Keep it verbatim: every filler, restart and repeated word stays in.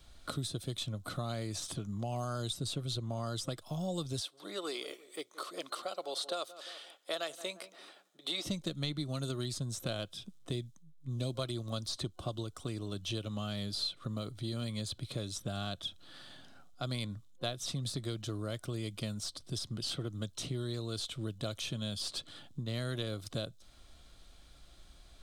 crucifixion of Christ, to Mars, the surface of Mars, like all of this really inc- incredible stuff. And I think, do you think that maybe one of the reasons that they nobody wants to publicly legitimize remote viewing is because that, I mean, that seems to go directly against this sort of materialist, reductionist narrative that